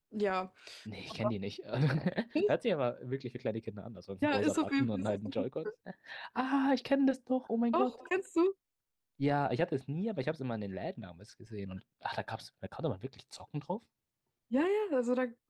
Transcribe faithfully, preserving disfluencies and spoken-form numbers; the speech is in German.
Ja, Nee, ich kenne aber die nicht. Hört sich aber wirklich für kleine Kinder an. Also ein ja, großer ist auf jeden Button Fall, und ist halt auf ein jeden Fall. Joy-Con. Ah, ich kenne das doch. Oh mein Gott. Doch, kennst du? Ja, ich hatte es nie, aber ich habe es immer in den Läden damals gesehen. Und ach, da gab's, da konnte man wirklich zocken drauf. Ja, ja, also da